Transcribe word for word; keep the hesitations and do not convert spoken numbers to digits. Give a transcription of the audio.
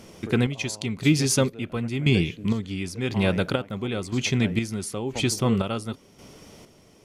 экономическим кризисом и пандемией. Многие из мер неоднократно были озвучены бизнес-сообществом на разных